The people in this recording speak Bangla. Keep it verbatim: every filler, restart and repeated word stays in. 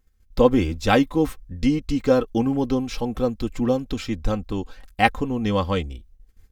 তবে জাইকোভ ডি টিকার অনুমোদন সংক্রান্ত চূড়ান্ত সিদ্ধান্ত এখনও নেওয়া হয়নি